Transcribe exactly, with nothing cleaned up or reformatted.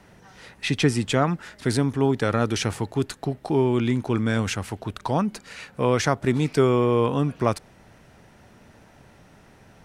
Și ce ziceam? Spre exemplu, uite, Radu și-a făcut cu linkul meu, și-a făcut cont și a primit în platformă